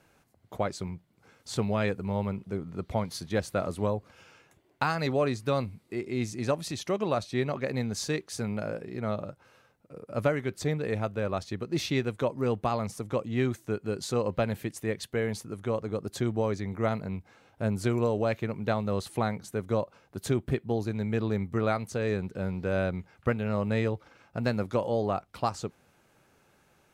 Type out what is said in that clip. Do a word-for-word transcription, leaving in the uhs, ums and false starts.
quite some some way at the moment. The, the points suggest that as well. Arnie, what he's done, he's, he's obviously struggled last year, not getting in the six, and uh, you know, a very good team that he had there last year. But this year they've got real balance. They've got youth that, that sort of benefits the experience that they've got. They've got the two boys in Grant and, and Zulo working up and down those flanks. They've got the two pit bulls in the middle in Brillante and, and um, Brendan O'Neill. And then they've got all that class up.